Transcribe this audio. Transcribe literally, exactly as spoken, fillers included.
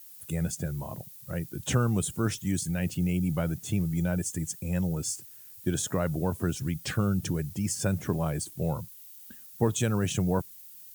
Afghanistan model, right? The term was first used in nineteen eighty by the team of United States analysts to describe warfare's return to a decentralized form. Fourth generation warfare